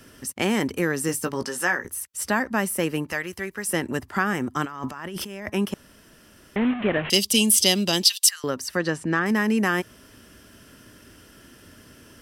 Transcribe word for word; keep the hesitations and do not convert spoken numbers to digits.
and irresistible desserts. Start by saving thirty-three percent with Prime on all body care and care. And get a fifteen stem bunch of tulips for just nine ninety-nine.